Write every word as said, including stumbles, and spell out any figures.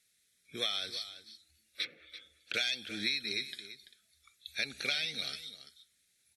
He was trying to read it and crying on.